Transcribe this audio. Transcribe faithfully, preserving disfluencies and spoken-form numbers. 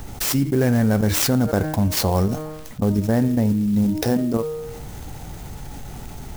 Possibile nella versione per console, lo divenne in Nintendo